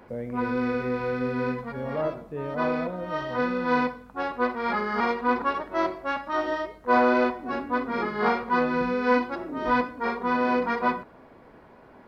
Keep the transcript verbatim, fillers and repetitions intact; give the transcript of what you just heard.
Peignée sur la terrasse.